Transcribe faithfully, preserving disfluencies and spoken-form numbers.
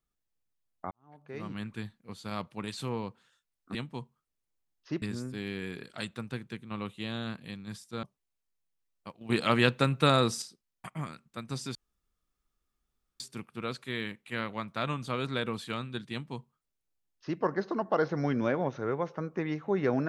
Ah, ok. nuevamente. O sea, por eso tiempo. Sí, mm, Este, hay tanta tecnología en esta. hubi- Había tantas, tantas es- estructuras que, que aguantaron, ¿sabes? La erosión del tiempo. sí, porque esto no parece muy nuevo, se ve bastante viejo y aún